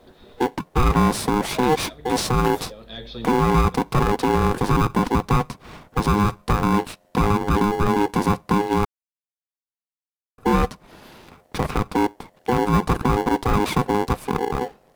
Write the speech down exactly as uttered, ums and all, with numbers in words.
Actually,